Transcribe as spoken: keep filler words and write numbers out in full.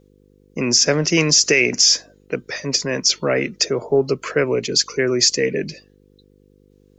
In seventeen states, the penitent's right to hold the privilege is clearly stated.